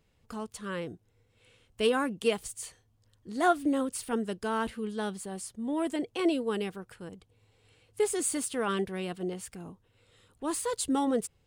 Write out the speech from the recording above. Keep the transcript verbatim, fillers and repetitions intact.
called time. They are gifts, love notes from the God who loves us more than anyone ever could. This is Sister Andre of Anisco. While such moments